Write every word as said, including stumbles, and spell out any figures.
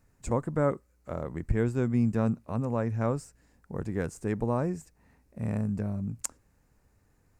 talk about uh, repairs that are being done on the lighthouse or to get it stabilized, and um,